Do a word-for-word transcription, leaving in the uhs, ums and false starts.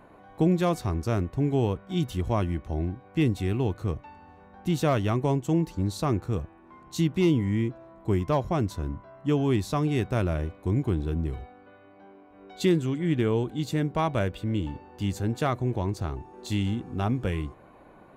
公交场站通过一体化雨棚便捷落客，地下阳光中庭上客，既便于轨道换乘，又为商业带来滚滚人流。建筑预留一千八百平米底层架空广场及南北